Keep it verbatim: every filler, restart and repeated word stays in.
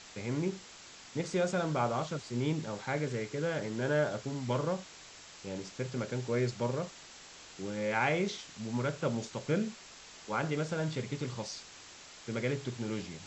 فاهمني؟ نفسي مثلا بعد عشر سنين او حاجه زي كده ان انا اكون بره، يعني سافرت مكان كويس بره، وعايش بمرتب مستقل، وعندي مثلا شركتي الخاصه في مجال التكنولوجيا.